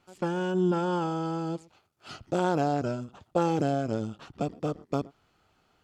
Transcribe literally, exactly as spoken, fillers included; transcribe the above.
Fan love. Ba-da-da, ba-da-da, ba-ba-ba.